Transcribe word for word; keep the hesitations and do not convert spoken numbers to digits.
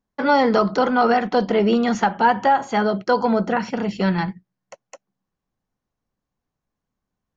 El gobierno del doctor Norberto Treviño Zapata se adoptó como traje regional.